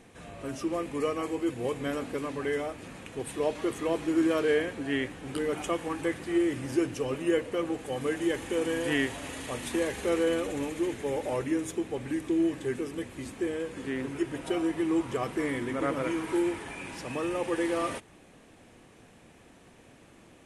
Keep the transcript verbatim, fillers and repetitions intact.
अंशुमान खुराना को भी बहुत मेहनत करना पड़ेगा, वो फ्लॉप पे फ्लॉप देते जा रहे हैं जी। उनको एक अच्छा कॉन्टेक्ट चाहिए। He is a jolly actor, वो कॉमेडी एक्टर है जी, अच्छे एक्टर हैं। उन्होंने ऑडियंस को, पब्लिक को थिएटर्स में खींचते हैं, उनकी पिक्चर देख के लोग जाते हैं, लेकिन अभी उनको संभलना पड़ेगा।